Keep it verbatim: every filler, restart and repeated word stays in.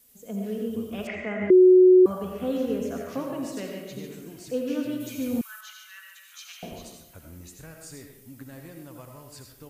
and really the external behaviors or coping strategies, it will be too much work to change. Администрации мгновенно ворвался в топ